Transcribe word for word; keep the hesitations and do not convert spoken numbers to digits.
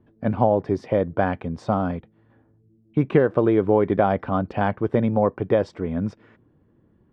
and hauled his head back inside. He carefully avoided eye contact with any more pedestrians